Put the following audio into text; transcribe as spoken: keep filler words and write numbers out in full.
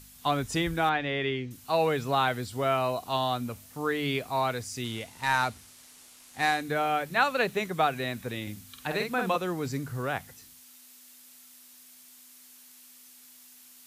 on the Team nine eighty, always live as well on the free Odyssey app. And uh, now that I think about it, Anthony, I, I think, think my, my mother was incorrect.